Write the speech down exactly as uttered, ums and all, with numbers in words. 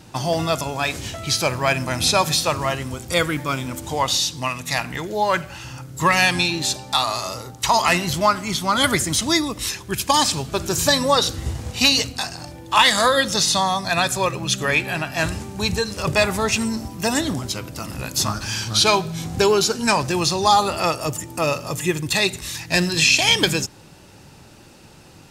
A whole nother light. He started writing by himself. He started writing with everybody, and of course, won an Academy Award, Grammys. Uh, he's won. He's won everything. So we were responsible. But the thing was, he. Uh, I heard the song and I thought it was great, and and we did a better version than anyone's ever done of that song. Right, right. So there was, you know, there was a lot of of, uh, of give and take, and the shame of it.